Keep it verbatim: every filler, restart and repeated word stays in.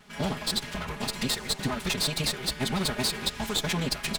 All our systems from our robust D-Series to our efficient C T Series, as well as our S-Series, offer special needs options